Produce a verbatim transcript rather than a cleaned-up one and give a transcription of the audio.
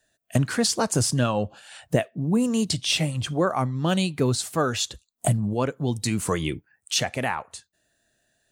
And Chris lets us know that we need to change where our money goes first and what it will do for you. Check it out.